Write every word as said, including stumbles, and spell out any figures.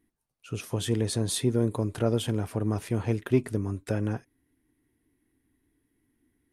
Sus fósiles han sido encontrados en la Formación Hell Creek de Montana.